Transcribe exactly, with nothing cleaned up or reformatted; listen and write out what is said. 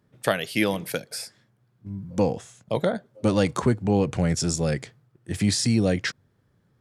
trying to heal and fix? Both. Okay. But like quick bullet points is like if you see like